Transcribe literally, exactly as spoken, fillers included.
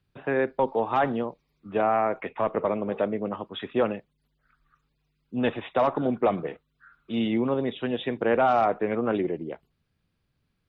Hace pocos años, ya que estaba preparándome también unas oposiciones, necesitaba como un plan B. Y uno de mis sueños siempre era tener una librería.